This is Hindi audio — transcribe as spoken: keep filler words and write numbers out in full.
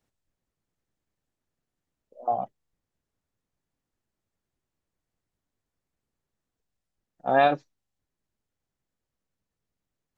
हाँ। हाँ यार।